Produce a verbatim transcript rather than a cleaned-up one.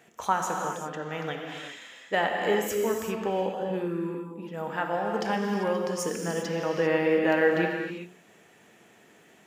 classical tantra mainly, that is for people who, you know, have all the time in the world to sit and meditate all day, that are deep